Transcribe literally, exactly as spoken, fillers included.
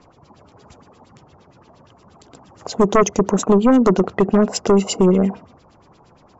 Цветочки после ягодок, пятнадцатая серия.